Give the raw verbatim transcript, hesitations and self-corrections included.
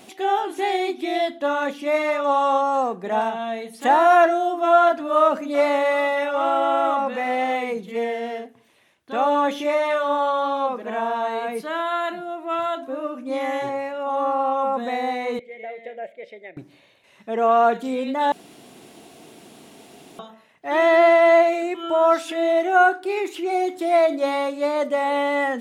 Skončte to się ograj, carów o dwóch nie obejdzie. To się ograj, carów o dwóch nie obejdzie. Nauczona z kieszeniami. Rodzina. Ej, po szerokim świecie nie jeden.